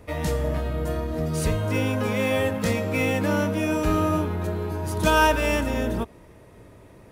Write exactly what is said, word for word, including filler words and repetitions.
Sitting here thinking of you, striving in hope.